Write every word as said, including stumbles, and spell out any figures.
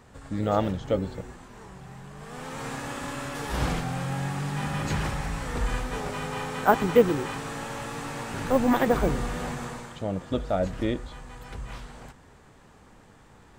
You know I'm in the struggle, so. I can definitely. Oh, my God. You're on the flip side, bitch.